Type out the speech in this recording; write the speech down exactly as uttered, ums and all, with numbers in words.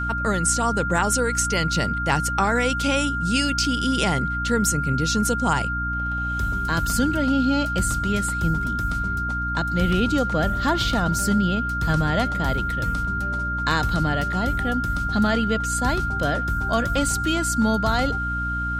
or install the browser extension. That's R A K U T E N. Terms and conditions apply. आप सुन रहे हैं S B S Hindi. अपने radio पर हर शाम सुनिए हमारा कार्यक्रम। आप हमारा कार्यक्रम हमारी वेबसाइट पर और एस बी एस मोबाइल